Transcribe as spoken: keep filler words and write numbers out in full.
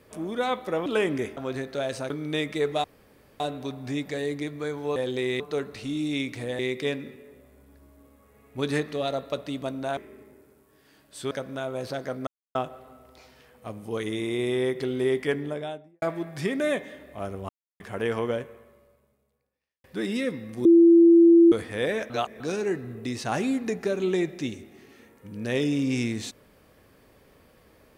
पूरा प्रबंध लेंगे। मुझे तो ऐसा सुनने के बाद बुद्धि कहेगी भाई वो ले तो ठीक है, लेकिन मुझे तो अरबपति बनना, सो करना, वैसा करना। अब वो एक लेकिन लगा दिया बुद्धि ने और वहां खड़े हो गए। तो ये बुद्धि है, अगर डिसाइड कर लेती नहीं